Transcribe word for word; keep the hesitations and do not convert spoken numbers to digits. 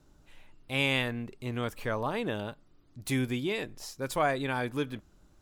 and in North Carolina do the yins. That's why, you know, I lived in